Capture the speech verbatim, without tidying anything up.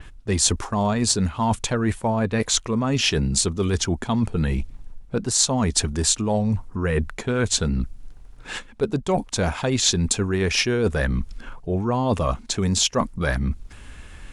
the surprise and half-terrified exclamations of the little company at the sight of this long red curtain. But the doctor hastened to reassure them, or rather to instruct them.